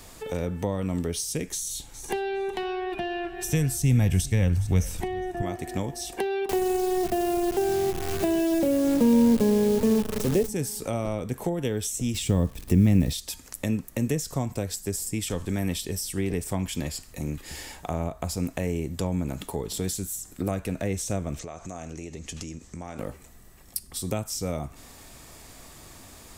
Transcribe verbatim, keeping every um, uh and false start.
uh, bar number six. Still C major scale with chromatic notes. So this is, uh, the chord there is C sharp diminished. And in this context, this C sharp diminished is really functioning uh, as an A dominant chord. So it's, it's like an A seven flat nine leading to D minor. So that's uh,